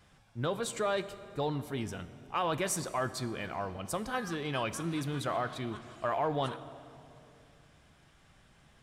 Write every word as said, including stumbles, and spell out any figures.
Nova Strike, Golden Frieza. Oh, I guess it's R two and R one. Sometimes, you know, like some of these moves are R two or R one.